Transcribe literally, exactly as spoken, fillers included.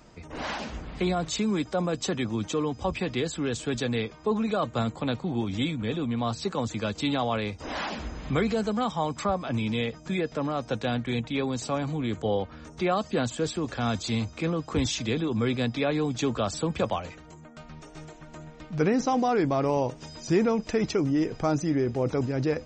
အိမ်ဟာချင်းငွေတတ်မှတ်ချက်တွေကိုကျော်လွန်ဖောက်ဖျက်တယ်ဆိုတဲ့စွဲချက်နဲ့ပုဂ္ဂလိကဘဏ်ခုနှစ်ခုကိုရေးယူမယ်လို့မြန်မာစစ်ကောင်စီကကြေညာပါတယ်။အမေရိကန်သမ္မတဟောင်းထရမ့်အနေနဲ့သူ့ရဲ့သမ္မတသက်တမ်းအတွင်းတရားဝင်ဆောင်ရွက်မှုတွေပေါ်တရားပြန်ဆွဲဆိုခံရခြင်းကင်းလွတ်ခွင့်ရှိတယ်လို့အမေရိကန်တရားရုံးချုပ်ကဆုံးဖြတ်ပါတယ်။သတင်းဆောင်းပါးတွေမှာတော့ဈေးနှုန်းထိန်းချုပ်ရေးအဖမ်းအဆီးတွေပေါ်တုံ့ပြန်ချက်